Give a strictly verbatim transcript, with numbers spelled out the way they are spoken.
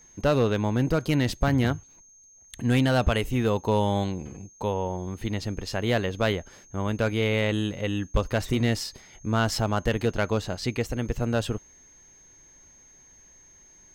Dado de momento aquí en España no hay nada parecido con, con fines empresariales, vaya. De momento aquí el, el podcasting es más amateur que otra cosa. Sí que están empezando a surgir